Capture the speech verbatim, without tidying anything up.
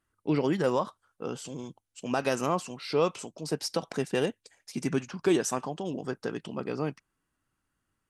aujourd'hui d'avoir euh, son, son magasin, son shop, son concept store préféré, ce qui n'était pas du tout le cas il y a cinquante ans où en fait tu avais ton magasin et